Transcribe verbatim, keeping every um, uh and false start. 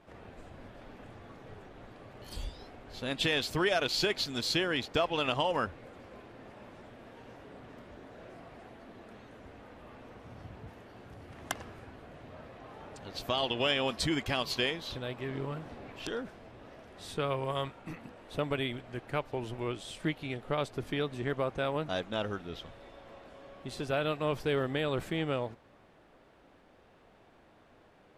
Sanchez three out of six in the series, double and a homer. It's fouled away. oh and two the count stays. Can I give you one? Sure. So um, somebody, the couples was streaking across the field. Did you hear about that one? I have not heard this one. He says, I don't know if they were male or female.